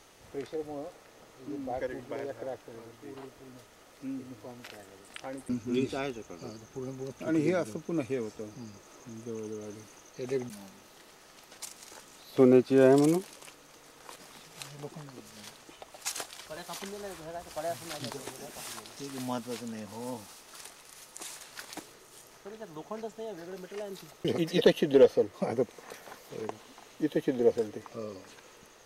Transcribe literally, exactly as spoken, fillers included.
प्रेशरमुळं आणि हे असं पुन्हा हे होतं जवळजवळ सोन्याची आहे म्हणून महत्वाचं नाही हो लोखंडच नाही वेगळं मेटल आहे इथं छिद्र असेल आता इथं छिद्र असेल ते